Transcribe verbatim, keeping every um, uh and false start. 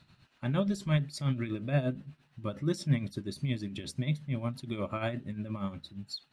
I know this might sound really bad, but listening to this music just makes me want to go hide in the mountains.